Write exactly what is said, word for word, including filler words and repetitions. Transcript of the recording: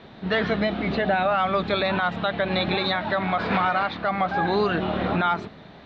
देख सकते हैं पीछे ढाबा, हम लोग चले हैं नाश्ता करने के लिए। यहाँ का महाराष्ट्र का मशहूर नाश्ता